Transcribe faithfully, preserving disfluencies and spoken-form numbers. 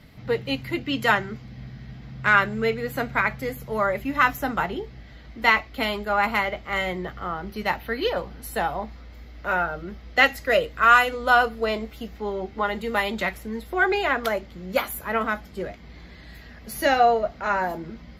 but it could be done um, maybe with some practice, or if you have somebody that can go ahead and um, do that for you. So um, that's great. I love when people want to do my injections for me. I'm like, yes, I don't have to do it. So um,